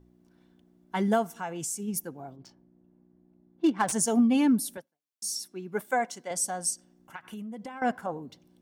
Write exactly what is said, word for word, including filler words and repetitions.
I love how he sees the world. He has his own names for things. We refer to this as cracking the Dara code,